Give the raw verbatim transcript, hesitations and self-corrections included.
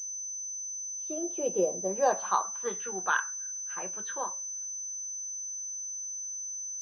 新据点的热炒自助吧，还不错。